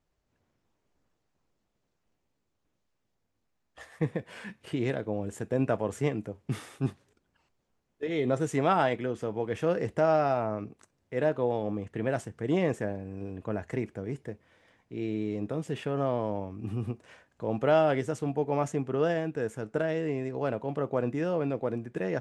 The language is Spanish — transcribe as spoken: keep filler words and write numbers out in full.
Y era como el setenta por ciento. Sí, no sé si más incluso, porque yo estaba, era como mis primeras experiencias en- con las cripto, ¿viste? Y entonces yo no compraba quizás un poco más imprudente de hacer trading y digo, bueno, compro cuarenta y dos, vendo cuarenta y tres